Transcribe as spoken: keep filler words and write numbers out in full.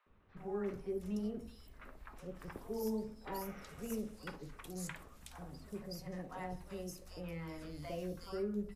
voor the meat with the school last week, with the school um, superintendent last week, and they approved